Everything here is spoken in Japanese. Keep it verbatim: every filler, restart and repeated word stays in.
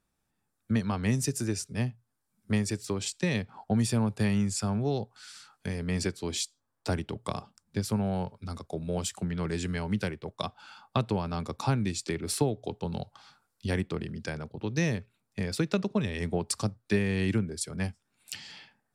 め、まあ、面接ですね。面接をして、お店の店員さんを、えー、面接をしたりとか、で、その、なんかこう、申し込みのレジュメを見たりとか、あとはなんか管理している倉庫とのやり取りみたいなことで、えーそういったところには英語を使っているんですよね。